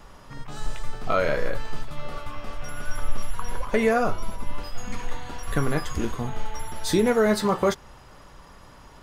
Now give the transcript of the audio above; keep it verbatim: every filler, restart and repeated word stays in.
Oh yeah, yeah. Hey, yeah. Coming at you, Blue Coin. So you never answer my question.